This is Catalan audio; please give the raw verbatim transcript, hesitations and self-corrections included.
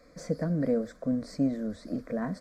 Ser tan breus, concisos i clars